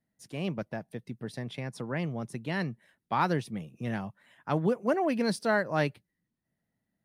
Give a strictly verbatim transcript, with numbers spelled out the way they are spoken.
game, but that fifty percent chance of rain once again bothers me. You know, I w when are we going to start like